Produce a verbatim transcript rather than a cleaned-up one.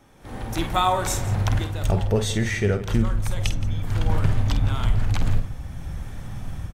T-Powers, get that. I'll bust your shit up too.